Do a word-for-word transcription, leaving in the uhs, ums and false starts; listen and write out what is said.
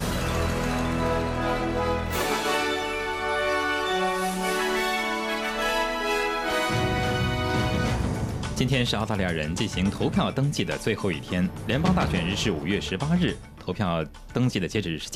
今天是澳大利亚人进行投票登记的最后一天，联邦大选日是五月十八日，投票登记的截止日是